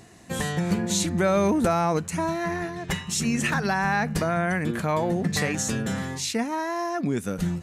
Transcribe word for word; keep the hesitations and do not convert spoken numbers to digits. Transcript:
She rolls all the time. She's hot like burning coal, chasing shine with a